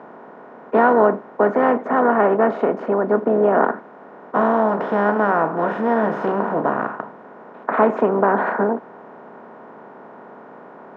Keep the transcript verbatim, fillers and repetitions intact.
然后我我现在差不多还有一个学期我就毕业了。哦天哪，博士念得很辛苦吧？还行吧。